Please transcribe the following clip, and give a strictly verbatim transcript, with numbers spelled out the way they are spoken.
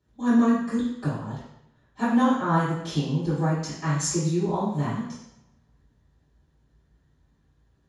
Why, my good God, have not I, the king, the right to ask of you all that?